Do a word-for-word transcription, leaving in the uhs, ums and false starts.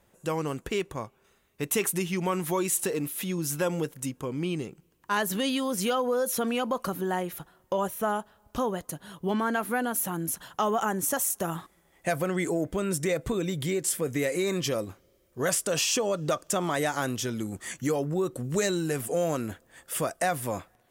down on paper. It takes the human voice to infuse them with deeper meaning. As we use your words from your book of life, author, poet, woman of Renaissance, our ancestor. Heaven reopens their pearly gates for their angel. Rest assured, Doctor Maya Angelou, your work will live on forever.